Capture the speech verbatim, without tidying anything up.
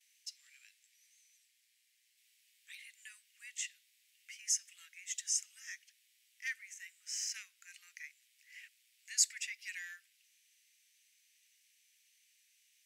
sort of it. I didn't know which piece of luggage to select. Everything was so good looking. This particular